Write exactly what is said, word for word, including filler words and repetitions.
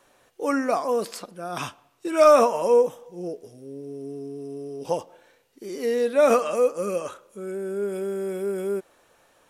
올라서라 이러 이러